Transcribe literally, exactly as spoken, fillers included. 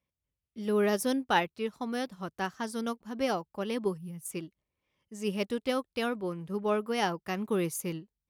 ল'ৰাজন পাৰ্টিৰ সময়ত হতাশাজনকভাৱে অকলে বহি আছিল যিহেতু তেওঁক তেওঁৰ বন্ধুবৰ্গই আওকাণ কৰিছিল।